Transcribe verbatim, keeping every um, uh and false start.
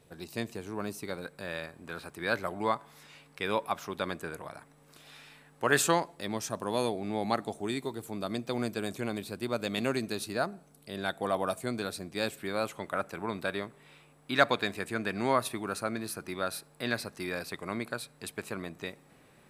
las licencias urbanísticas de, eh, de las actividades, la G L U A, quedó absolutamente derogada. Por eso, hemos aprobado un nuevo marco jurídico que fundamenta una intervención administrativa de menor intensidad en la colaboración de las entidades privadas con carácter voluntario y la potenciación de nuevas figuras administrativas en las actividades económicas, especialmente